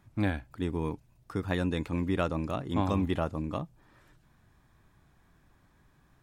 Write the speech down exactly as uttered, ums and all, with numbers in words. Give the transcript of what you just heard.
네. 그리고 그 관련된 경비라던가 인건비라던가